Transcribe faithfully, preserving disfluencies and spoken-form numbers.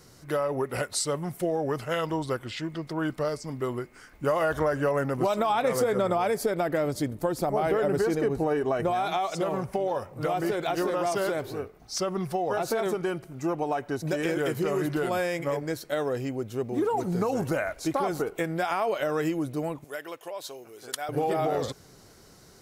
Guy with that seven four with handles that can shoot the three, passing ability. Y'all act like y'all ain't never. Well, seen no, I didn't say no, no. I didn't say like I haven't seen. The first time well, I ever seen it was played like no, I, I, seven four. No, no I said I said Ralph Sampson. Seven four. Ralph Sampson didn't dribble like this kid. If, if he no, was he playing no. in this era, he would dribble. You don't with know thing. that. Stop because it. in our era, he was doing regular crossovers, and that was.